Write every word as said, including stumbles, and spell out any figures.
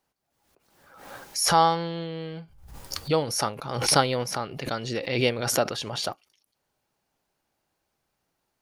さんよんさんかな、さんよんさんって感じでゲームがスタートしました。